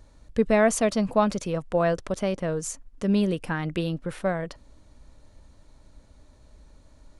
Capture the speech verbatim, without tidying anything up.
Prepare a certain quantity of boiled potatoes, the mealy kind being preferred.